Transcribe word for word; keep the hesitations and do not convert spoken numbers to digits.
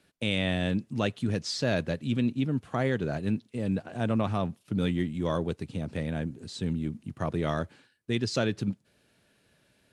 And like you had said, that even even prior to that, and and I don't know how familiar you are with the campaign. I assume you you probably are. They decided to